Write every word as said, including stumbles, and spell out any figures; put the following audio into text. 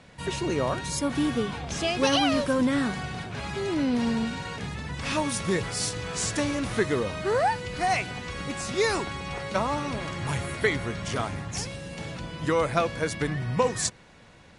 Officially ours. So, Vivi, sure where will you go now? Hmm. How's this? Stay in Figaro. Huh? Hey, it's you! Ah, my favorite giants. Your help has been most